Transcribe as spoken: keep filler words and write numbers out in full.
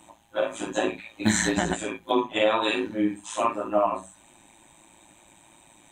uh, fatigue. It's, it's, if it got early and moved further north,